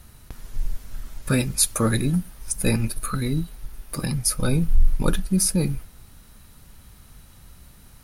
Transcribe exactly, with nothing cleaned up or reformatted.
Planes pray, stand pray, planes lay, what did you say?